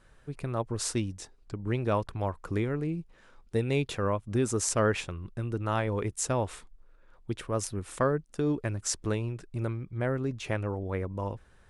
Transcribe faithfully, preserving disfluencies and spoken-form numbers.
We can now proceed to bring out more clearly the nature of this assertion and denial itself, which was referred to and explained in a merely general way above.